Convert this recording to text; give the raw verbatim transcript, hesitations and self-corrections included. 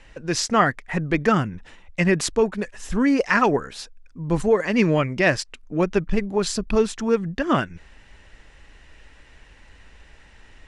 The snark had begun and had spoken three hours before anyone guessed what the pig was supposed to have done.